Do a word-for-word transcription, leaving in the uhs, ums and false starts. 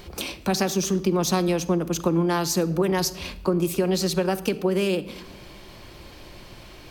pasar sus últimos años, bueno, pues con unas buenas condiciones. Es verdad que puede